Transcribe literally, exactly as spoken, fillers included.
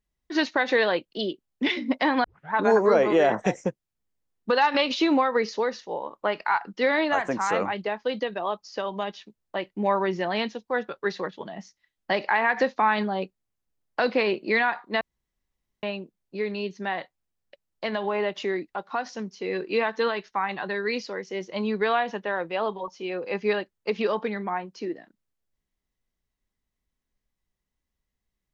There's just pressure to like eat and like have a Well, roof right, over your yeah. head. But that makes you more resourceful. Like I, during I that think time, so. I definitely developed so much like more resilience, of course, but resourcefulness. Like I had to find like, okay, you're not necessarily getting your needs met in the way that you're accustomed to. You have to like find other resources and you realize that they're available to you if you're like if you open your mind to them.